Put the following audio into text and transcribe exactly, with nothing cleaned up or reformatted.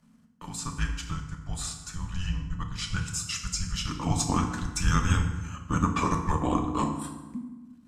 Außerdem stellte Buss Theorien über geschlechtsspezifische Auswahlkriterien bei der Partnerwahl auf.